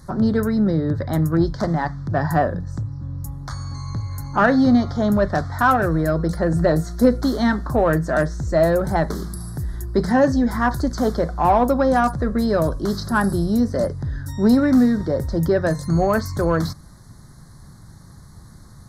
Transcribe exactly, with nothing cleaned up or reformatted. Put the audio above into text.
You need to remove and reconnect the hose. Our unit came with a power reel because those fifty amp cords are so heavy. Because you have to take it all the way off the reel each time to use it, we removed it to give us more storage.